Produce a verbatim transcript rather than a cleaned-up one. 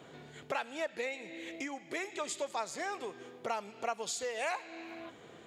Para mim é bem, e o bem que eu estou fazendo, para você é